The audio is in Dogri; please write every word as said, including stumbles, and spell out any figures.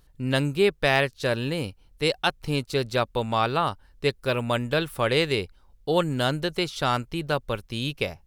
नंगे पैर चलने ते हत्थें च जपमाला ते करमंडल फड़े दे, ओह् नंद ते शांति दा प्रतीक ऐ।